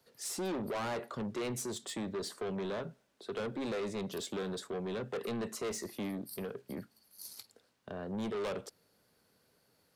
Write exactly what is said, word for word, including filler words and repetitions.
see why it condenses to this formula. So don't be lazy and just learn this formula. But in the test, if you you know you uh, need a lot of